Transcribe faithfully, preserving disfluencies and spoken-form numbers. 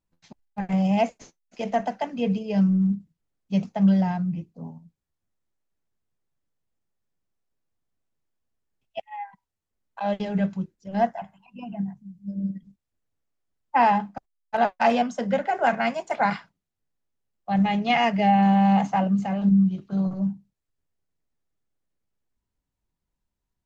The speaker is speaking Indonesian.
fresh, kita tekan dia diam, jadi tenggelam gitu. Ya, kalau dia udah pucat, artinya dia udah nggak seger. Nah, kalau ayam seger kan warnanya cerah, warnanya agak salem-salem gitu.